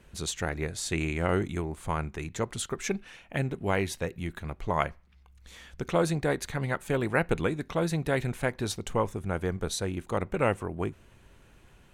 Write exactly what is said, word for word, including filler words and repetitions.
Australia C E O, you'll find the job description and ways that you can apply. The closing date's coming up fairly rapidly. The closing date, in fact, is the twelfth of November, so you've got a bit over a week